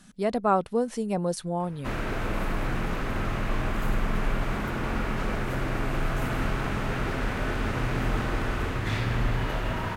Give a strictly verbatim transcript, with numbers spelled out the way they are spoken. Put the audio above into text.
Yet about one thing I must warn you.